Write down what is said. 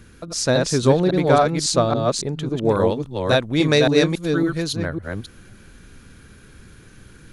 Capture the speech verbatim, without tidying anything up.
sent his only begotten Son into the world, that we may live through his merits.